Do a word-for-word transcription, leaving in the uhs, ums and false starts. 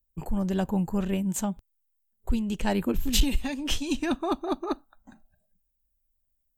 qualcuno della concorrenza. Quindi carico il fucile anch'io.